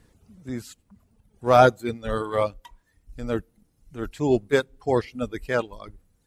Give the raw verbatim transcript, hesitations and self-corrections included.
these rods in their uh, in their their tool bit portion of the catalog.